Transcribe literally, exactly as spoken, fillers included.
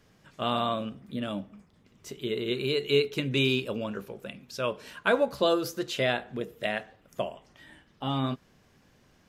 um, you know, it, it, it can be a wonderful thing. So I will close the chat with that thought. Um,